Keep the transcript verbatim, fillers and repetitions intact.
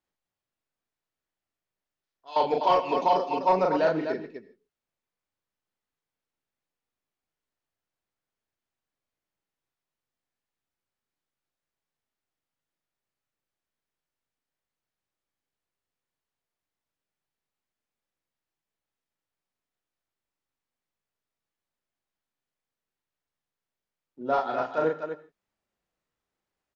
اه، مقار... مقار... مقارنه باللي قبل كده. لا، انا اختلف.